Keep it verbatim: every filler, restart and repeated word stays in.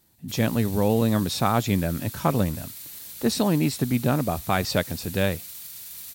gently rolling or massaging them and cuddling them. This only needs to be done about five seconds a day.